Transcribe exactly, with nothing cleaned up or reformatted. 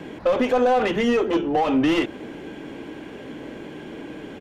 เออพี่ก็เริ่มนี่พี่หยุดบ่นดิ